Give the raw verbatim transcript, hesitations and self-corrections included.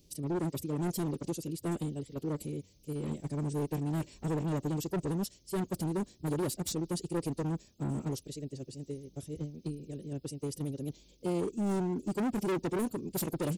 Extremadura, en Castilla-La Mancha, donde el Partido Socialista, en la legislatura que, que acabamos de terminar, ha gobernado apoyándose con Podemos, se han obtenido mayorías absolutas, y creo que en torno a, a los presidentes, al presidente Paje eh, y, al, y al presidente extremeño también. Eh, y, y con un Partido Popular que se recupera,